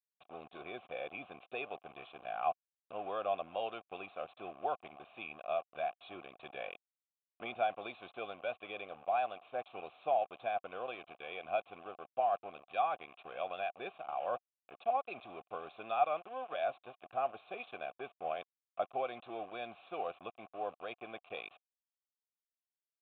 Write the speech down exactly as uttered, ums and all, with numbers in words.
wound to his head. He's in stable condition now. No word on a motive. Police are still working the scene of that shooting today. Meantime, police are still investigating a violent sexual assault which happened earlier today in Hudson River Park on a jogging trail, and at this hour, they're talking to a person not under arrest, just a conversation at this point, according to a Wynn source looking for a break in the case.